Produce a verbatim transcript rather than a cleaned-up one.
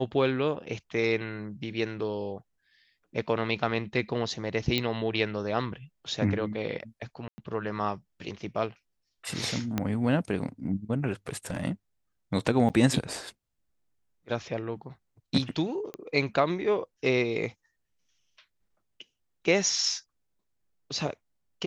pueblo estén viviendo económicamente como se merece y no muriendo de hambre. O sea, creo Mm, que es como un problema principal. sí, esa es muy buena pregunta, buena respuesta, ¿eh? Me gusta cómo Y piensas. gracias, loco. Y tú, en cambio, eh, ¿qué es, o sea,